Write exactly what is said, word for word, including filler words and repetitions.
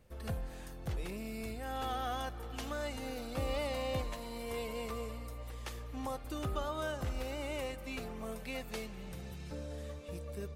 මේ ආත්මයේ මතු බවයේදී මගේ වෙන් හිත